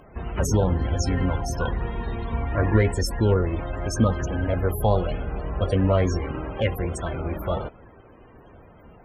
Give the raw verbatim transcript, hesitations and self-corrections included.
as long as you've not stopped. Our greatest glory is not in never falling, but in rising every time we fall.